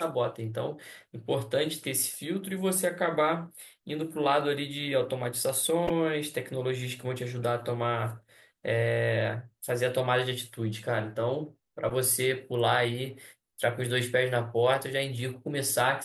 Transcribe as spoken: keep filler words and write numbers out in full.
na bota. Então, é importante ter esse filtro e você acabar indo para o lado ali de automatizações, tecnologias que vão te ajudar a tomar, é, fazer a tomada de atitude, cara. Então, para você pular aí, entrar com os dois pés na porta, eu já indico começar,